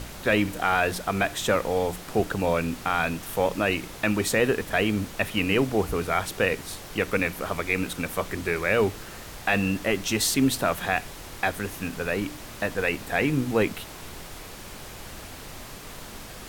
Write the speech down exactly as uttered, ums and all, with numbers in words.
described as a mixture of Pokemon and Fortnite, and we said at the time, if you nail both those aspects, you're going to have a game that's going to fucking do well. And it just seems to have hit everything at the right at the right time. Like,